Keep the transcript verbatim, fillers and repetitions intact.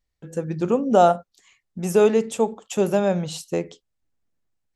tabii durum da biz öyle çok çözememiştik.